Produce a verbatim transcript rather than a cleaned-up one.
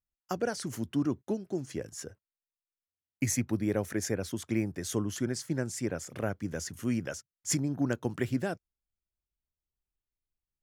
abra su futuro con confianza. Y si pudiera ofrecer a sus clientes soluciones financieras rápidas y fluidas, sin ninguna complejidad,